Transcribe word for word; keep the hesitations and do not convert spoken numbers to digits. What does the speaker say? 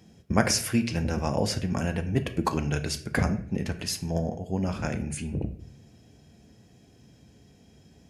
Max Friedländer war außerdem einer der Mitbegründer des bekannten Etablissements Ronacher in Wien.